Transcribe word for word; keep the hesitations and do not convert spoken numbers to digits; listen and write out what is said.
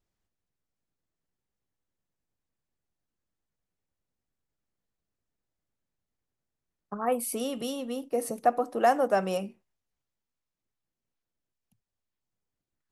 Ay, sí, vi, vi que se está postulando también.